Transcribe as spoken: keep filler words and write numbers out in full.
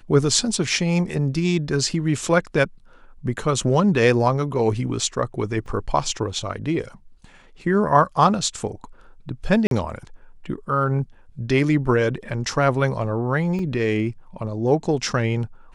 With a sense of shame, indeed, does he reflect that because one day long ago he was struck with a preposterous idea. Here are honest folk, depending on it, to earn daily bread and traveling on a rainy day on a local train